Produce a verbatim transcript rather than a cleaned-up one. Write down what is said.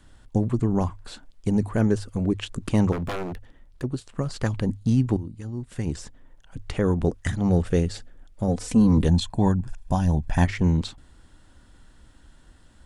Over the rocks, in the crevice on which the candle burned, there was thrust out an evil yellow face, a terrible animal face, all seamed and scored with vile passions.